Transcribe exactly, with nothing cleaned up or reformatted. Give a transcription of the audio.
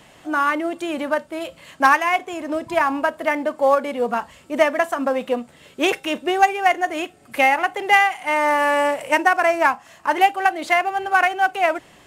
നാനൂറ്റി ഇരുപത്തി നാലായിരത്തി ഇരുന്നൂറ്റി അമ്പത്തിരണ്ട് കോടി രൂപ ഇതെവിടെ സംഭവിക്കും? ഈ കിഫ്ബി വഴി വരുന്നത് ഈ കേരളത്തിൻ്റെ എന്താ പറയുക അതിലേക്കുള്ള നിക്ഷേപം എന്ന് പറയുന്നതൊക്കെ എവിടെ